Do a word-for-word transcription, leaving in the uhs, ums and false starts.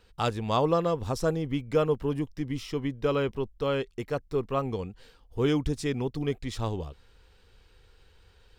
আজ মাওলানা ভাসানী বিজ্ঞান ও প্রযুক্তি বিশ্ববিদ্যালয় প্রত্যয় একাত্তর প্রাঙ্গণ হয়ে উঠেছে নতুন একটি শাহবাগ